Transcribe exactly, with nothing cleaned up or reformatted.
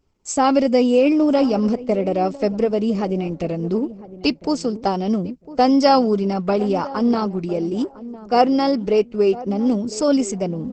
ಸಾವಿರದ ಏಳುನೂರ ಎಂಬತ್ತೆರಡರ ಫೆಬ್ರವರಿ ಹದಿನೆಂಟರಂದು ಟಿಪ್ಪು ಸುಲ್ತಾನನು ತಂಜಾವೂರಿನ ಬಳಿಯ ಅನ್ನಾಗುಡಿಯಲ್ಲಿ ಕರ್ನಲ್ ಬ್ರೇತ್ವೇಯ್ಟ್ ನನ್ನು ಸೋಲಿಸಿದನು.